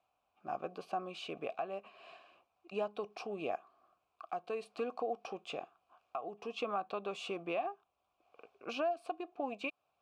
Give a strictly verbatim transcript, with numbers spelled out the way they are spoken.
nawet do samej siebie, ale ja to czuję, a to jest tylko uczucie, a uczucie ma to do siebie, że sobie pójdzie